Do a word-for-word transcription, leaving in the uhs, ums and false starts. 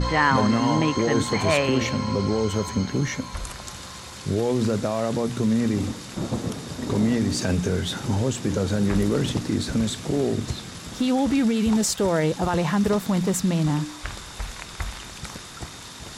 down and make them pay. Walls of exclusion, but walls of inclusion. Walls that are about community, community centers, hospitals and universities and schools. He will be reading the story of Alejandro Fuentes Mena,